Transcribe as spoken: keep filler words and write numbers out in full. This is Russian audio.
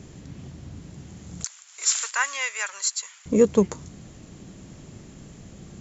испытание верности ютуб